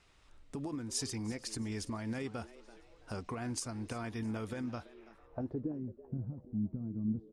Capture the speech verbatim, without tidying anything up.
The woman sitting next to me is my neighbour. Her grandson died in November, and today her husband died on the